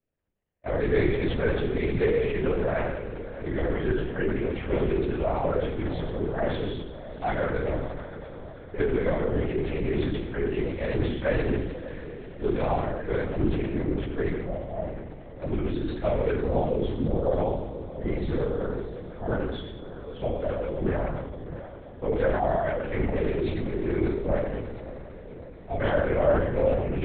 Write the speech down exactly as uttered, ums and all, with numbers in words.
Everything is meant to be that you know that the government is bringing trillions of dollars to these crisis. I don't know. If the government continues its printing and spending, the dollar could continue its free fall and loses coveted laws, moral, reserve, currency, so that we are. But there are a few ways you can do it right. American article